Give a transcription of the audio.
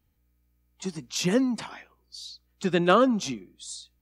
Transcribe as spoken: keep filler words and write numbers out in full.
to the Gentiles, to the non-Jews.